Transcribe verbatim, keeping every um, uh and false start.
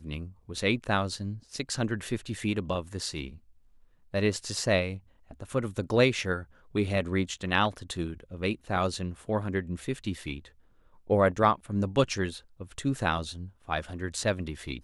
evening was eight thousand six hundred fifty feet above the sea. That is to say, at the foot of the glacier, we had reached an altitude of eight thousand four hundred fifty feet, or a drop from the Butchers of two thousand five hundred seventy feet.